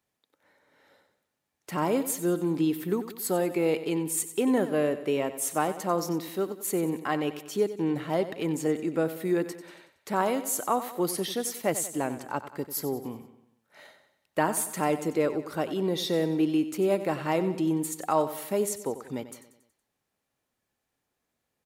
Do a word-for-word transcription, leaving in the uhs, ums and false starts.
Teils würden die Flugzeuge ins Innere der zweitausendvierzehn annektierten Halbinsel überführt, teils auf russisches Festland abgezogen. Das teilte der ukrainische Militärgeheimdienst auf Facebook mit.